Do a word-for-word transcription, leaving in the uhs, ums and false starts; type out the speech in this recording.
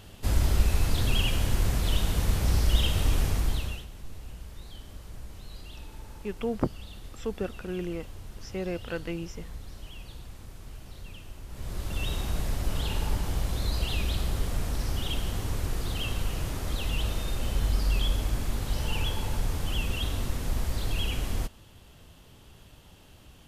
ютуб супер крылья, серия про Дейзи.